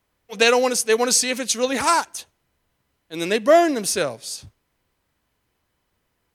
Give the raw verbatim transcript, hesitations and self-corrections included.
they don't want to, they want to see if it's really hot. And then they burn themselves.